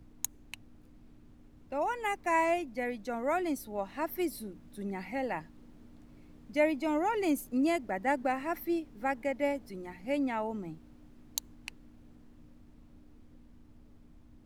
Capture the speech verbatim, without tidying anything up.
Towonakai Jerry John Rawlings wo Hafizu dunyahela. Jerry John Rawlings nye gbadagba hafi vagede dunyahenya ome.